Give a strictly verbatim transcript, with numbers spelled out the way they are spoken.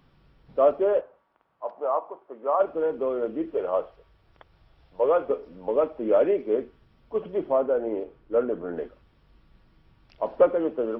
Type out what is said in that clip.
ताकि अपने आप को तैयार करें दो नजीब के लिहाज से। बगैर बगैर तैयारी के कुछ भी फायदा नहीं है लड़ने भिड़ने का। अब तक का जो तजुर्बा